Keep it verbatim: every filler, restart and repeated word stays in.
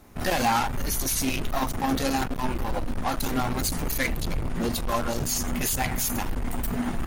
Tara is the seat of Montelampongo Autonomous Prefecture, which borders Kazakhstan.